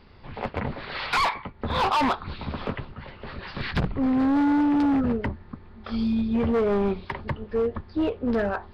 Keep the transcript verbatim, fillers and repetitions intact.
Oh my. Mmm. Look at that.